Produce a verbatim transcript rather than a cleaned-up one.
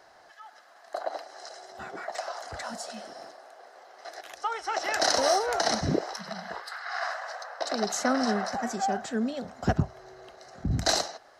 慢慢找，不着急。遭遇侧行。哦，这个枪子打几下致命，快跑！